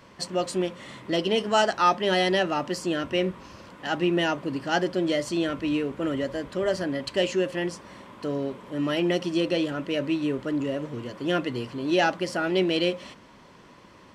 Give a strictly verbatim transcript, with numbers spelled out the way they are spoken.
Text box में। लगने के बाद आपने आ जाना है वापस यहाँ पे। अभी मैं आपको दिखा देता हूँ, जैसे ही यहाँ पे ये ओपन हो जाता है, थोड़ा सा नेट का इशू है फ्रेंड्स, तो माइंड ना कीजिएगा। यहाँ पे अभी ये ओपन जो है वो हो जाता है। यहाँ पे देख लें, ये आपके सामने मेरे